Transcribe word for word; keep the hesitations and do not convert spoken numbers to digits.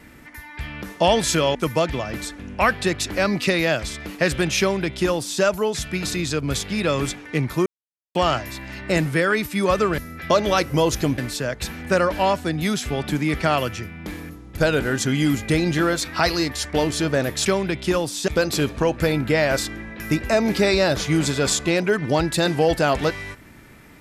Also, the bug lights, Arctic's M K S has been shown to kill several species of mosquitoes, including flies, and very few other insects, unlike most insects that are often useful to the ecology. Competitors who use dangerous, highly explosive, and shown to kill expensive propane gas, the M K S uses a standard one ten volt outlet